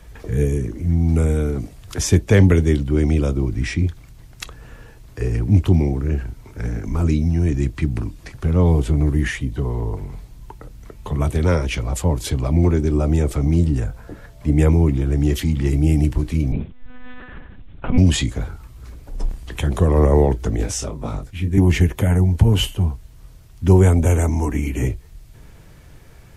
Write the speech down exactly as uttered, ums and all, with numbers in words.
Eh, in uh, settembre del duemiladodici eh, un tumore eh, maligno e dei più brutti, però sono riuscito con la tenacia, la forza e l'amore della mia famiglia, di mia moglie, le mie figlie e i miei nipotini, la musica, che ancora una volta mi ha salvato. Ci devo cercare un posto dove andare a morire